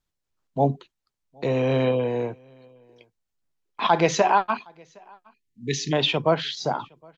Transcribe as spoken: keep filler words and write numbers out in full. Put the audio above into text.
ممكن. آه، حاجة ساقعة بس ما يشربهاش ساقعة.